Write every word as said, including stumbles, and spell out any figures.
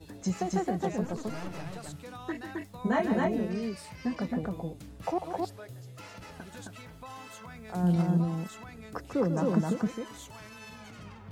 実際そうそうそうそうそうないのになんかなんかこうここあの靴をなくす